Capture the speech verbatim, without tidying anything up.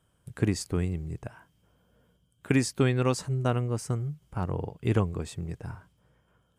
그리스도인입니다. 그리스도인으로 산다는 것은 바로 이런 것입니다.